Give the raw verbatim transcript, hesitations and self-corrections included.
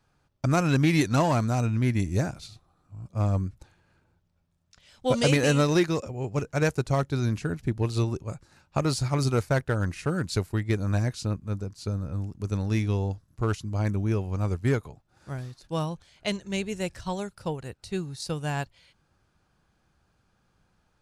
I'm not an immediate no. I'm not an immediate yes. Um, well, maybe. I mean, and the legal. What I'd have to talk to the insurance people. Does a, how does how does it affect our insurance if we get in an accident that's an, with an illegal person behind the wheel of another vehicle? Right. Well, and maybe they color code it too, so that